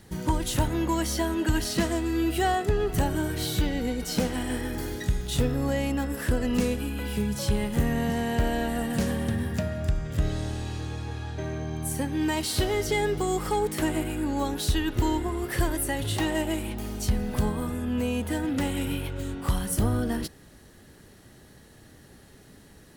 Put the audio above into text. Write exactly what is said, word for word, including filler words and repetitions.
我穿过相隔深远的时间，只为能和你遇见。怎奈时间不后退，往事不可再追。见过你的美，化作了。